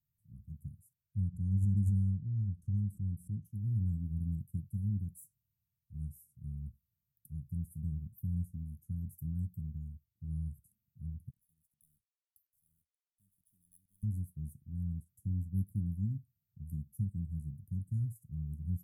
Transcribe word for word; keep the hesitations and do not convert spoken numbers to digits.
my podcast. All right, guys, that is uh, all I have time for, unfortunately. I know you wanted me to keep going, but alas, uh, I've got things to do. I've got fantasy trades to make and uh, draft. Um, so, thanks for tuning in, guys. This was round two's weekly review of the Choking Hazard, the podcast. I was your host,